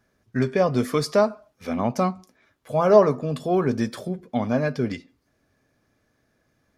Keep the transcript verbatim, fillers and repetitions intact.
Le père de Fausta, Valentin, prend alors le contrôle des troupes en Anatolie.